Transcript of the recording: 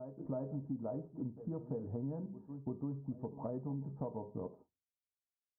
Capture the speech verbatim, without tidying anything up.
bleiben sie leicht im Tierfell hängen, wodurch die Verbreitung gefördert wird.